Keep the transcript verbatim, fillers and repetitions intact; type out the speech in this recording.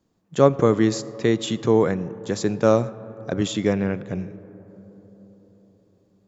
John Purvis, Tay Chee Toh and Jacintha Abisheganaden.